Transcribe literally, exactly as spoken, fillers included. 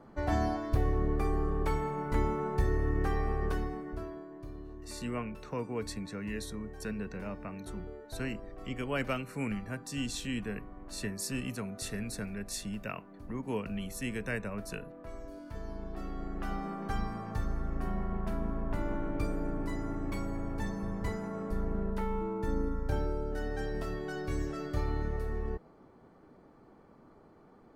希望透过请求耶稣真的得到帮助。所以一个外邦妇女，她继续的显示一种虔诚的祈祷。如果你是一个代祷者，